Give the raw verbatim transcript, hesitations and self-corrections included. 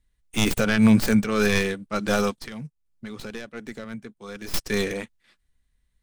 y estar en un centro de, de adopción. Me gustaría prácticamente poder este